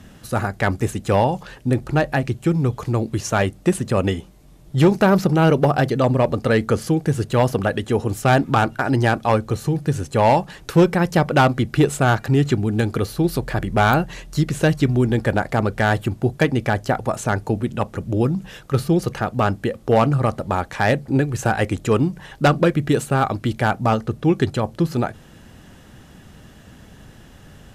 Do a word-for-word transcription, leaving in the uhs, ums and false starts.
สหกรรมเทศจรหนึ่งផ្នែកឯកជននៅក្នុងវិស័យទេសចរនេះយោងតាមសំណើរបស់ឯកឧត្តមរដ្ឋមន្ត្រីក្រសួងទេសចរសម្ដេចតេជោហ៊ុនសែនបានអនុញ្ញាតឲ្យក្រសួងទេសចរធ្វើការចាប់ផ្ដើមពិភាក្សាគ្នាជាមួយនឹងក្រសួងសុខាភិបាលជាពិសេសជាមួយនឹងគណៈកម្មការចំពោះកិច្ចនៃការចាក់វ៉ាក់សាំង កូវីដ ដប់ប្រាំបួន ក្រសួងស្ថាប័នពាក់ព័ន្ធរដ្ឋបាលខេត្តនិងវិស័យឯកជនដើម្បីពិភាក្សាអំពីការបើកទទួលកញ្ចប់ទស្សន